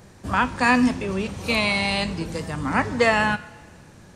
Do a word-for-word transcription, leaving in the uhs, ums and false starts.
Makan, happy weekend di Gajah Mada.